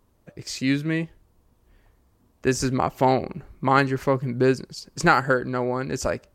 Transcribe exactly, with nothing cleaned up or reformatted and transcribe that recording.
Excuse me? This is my phone. Mind your fucking business. It's not hurting no one. It's like,